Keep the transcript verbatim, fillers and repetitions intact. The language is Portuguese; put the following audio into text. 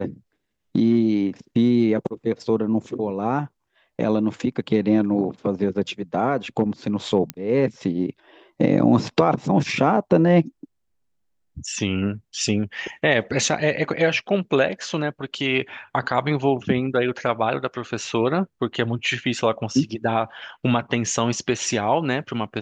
E se a professora não for lá, ela não fica querendo fazer as atividades como se não soubesse. É uma situação chata, né? Sim, sim. É, essa, é, é, eu acho complexo, né? Porque acaba envolvendo aí o trabalho da professora, porque é muito difícil ela conseguir dar uma atenção especial, né, para uma